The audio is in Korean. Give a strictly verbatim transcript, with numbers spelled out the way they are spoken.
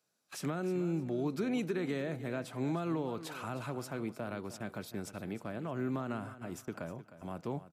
하지만 모든 이들에게 내가 정말로 잘하고 살고 있다라고 생각할 수 있는 사람이 과연 얼마나 있을까요? 아마도